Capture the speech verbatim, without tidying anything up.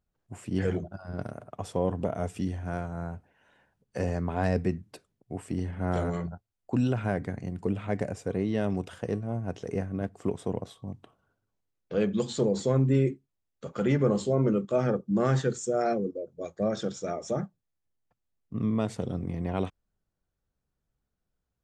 وفيها حلو. آه، آثار بقى، فيها آه، معابد، وفيها تمام. كل حاجة، يعني كل حاجة أثرية متخيلها هتلاقيها هناك في الأقصر وأسوان. طيب الأقصر وأسوان دي تقريبا أسوان من القاهرة اتناشر ساعة ولا اربعتاشر ساعة صح؟ مثلا يعني على